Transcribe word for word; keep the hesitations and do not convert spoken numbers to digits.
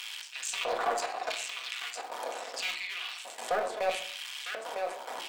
Take it off.